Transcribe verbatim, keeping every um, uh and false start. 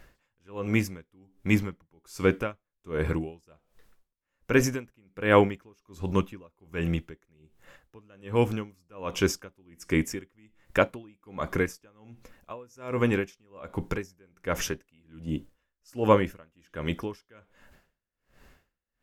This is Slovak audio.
že len my sme tu, my sme pupok sveta, to je hrôza. Prezidentkin prejav Mikloško zhodnotil ako veľmi pekný. Podľa neho v ňom vzdala česť katolíckej cirkvi, katolíkom a kresťanom, ale zároveň rečnila ako prezidentka všetkých ľudí. Slovami Františka Mikloška,